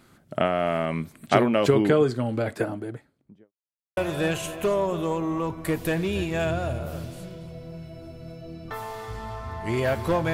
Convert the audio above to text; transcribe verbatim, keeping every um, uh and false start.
Um, Joe, I don't know. Joe who, Kelly's going back down, baby. Todo lo que tenías y a comer